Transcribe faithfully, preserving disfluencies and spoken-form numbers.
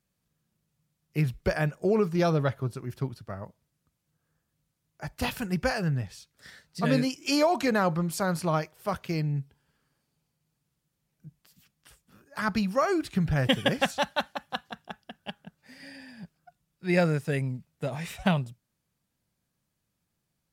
is better, and all of the other records that we've talked about are definitely better than this. I know, mean, the Eoghan album sounds like fucking Abbey Road compared to this. The other thing that I found